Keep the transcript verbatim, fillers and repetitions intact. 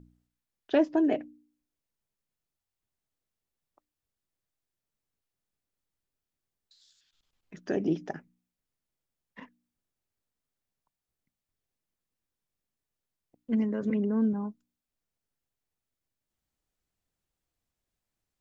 Responder. Estoy lista. En el dos mil uno.